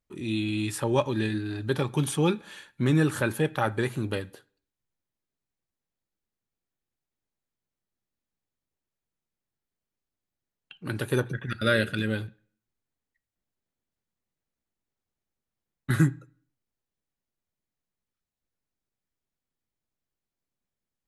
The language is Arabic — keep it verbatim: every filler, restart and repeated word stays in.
يسوقوا للبيتر كول سول من الخلفيه بتاعت بريكنج باد. انت كده بتاكد عليا، خلي بالك.